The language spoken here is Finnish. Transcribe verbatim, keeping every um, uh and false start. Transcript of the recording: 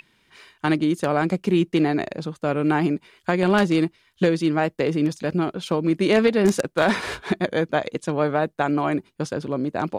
Ainakin itse olen aika kriittinen, suhtaudun näihin kaikenlaisiin löysiin väitteisiin, just että no show me the evidence, että, että et sä voi väittää noin, jos ei sulla ole mitään